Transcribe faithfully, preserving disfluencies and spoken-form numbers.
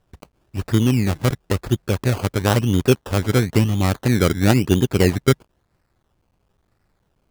يكون نفر تكريكته هتجعل ميتة هجرة دون مارتن جريان جلت رزقت